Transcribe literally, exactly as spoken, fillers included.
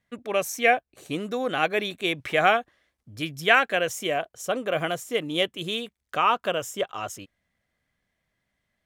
सुल्तान्पुरस्य हिन्दूनागरिकेभ्यः जिज़्याकरस्य सङ्ग्रहणस्य नियतिः काकरस्य आसीत्।